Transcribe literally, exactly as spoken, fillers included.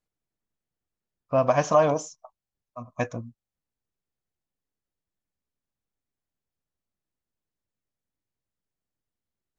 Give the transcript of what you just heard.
فبحس الاي او اس في الحته دي.